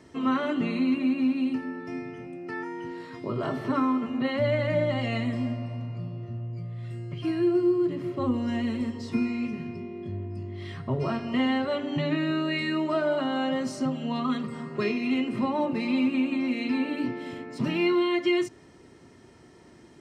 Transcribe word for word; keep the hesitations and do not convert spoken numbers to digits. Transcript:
Money. Well, I found a man, beautiful and sweet. Oh, I never knew you were the someone waiting for me. 'Cause we were just